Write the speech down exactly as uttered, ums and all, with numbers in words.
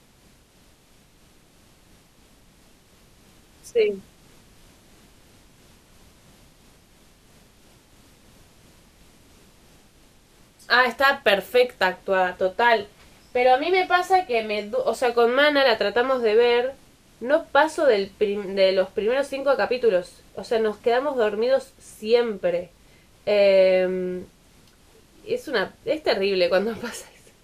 Sí, ah, está perfecta actuada, total. Pero a mí me pasa que me, du- o sea, con Mana la tratamos de ver, no paso del prim- de los primeros cinco capítulos, o sea, nos quedamos dormidos siempre. Eh, es una, es terrible cuando pasa eso.